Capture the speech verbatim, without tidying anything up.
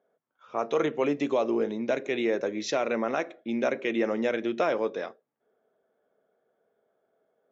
Jatorri politikoa duen indarkeria eta giza harremanak indarkerian oinarrituta egotea.